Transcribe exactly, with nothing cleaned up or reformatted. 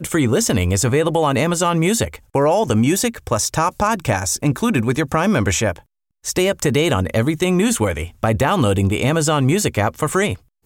Ad-free listening is available on Amazon Music for all the music plus top podcasts included with your Prime membership. Stay up to date on everything newsworthy by downloading the Amazon Music app for free